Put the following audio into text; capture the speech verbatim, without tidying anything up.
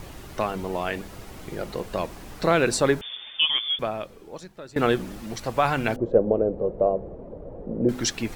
timeline. Ja tota, trailerissa oli hyvä. Osittain siinä oli musta vähän näky semmonen tota, nykyskifi